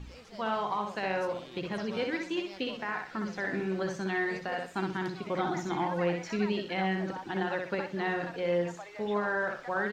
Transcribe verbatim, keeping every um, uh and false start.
Well, also, because we did receive feedback from certain listeners that sometimes people don't listen all the way to the end, another quick note is for words